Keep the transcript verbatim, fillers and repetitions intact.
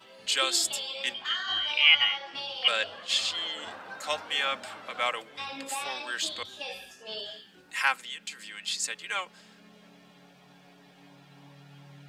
just in but she called me up about a week before we were supposed to have the interview, and she said, you know,